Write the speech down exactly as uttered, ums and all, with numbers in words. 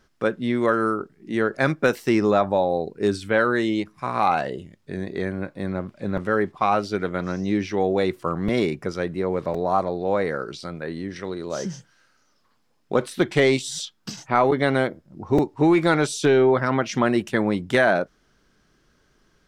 but you are your empathy level is very high in in, in a in a very positive and unusual way for me, because I deal with a lot of lawyers and they're usually like, what's the case? How are we gonna who who are we gonna sue? How much money can we get?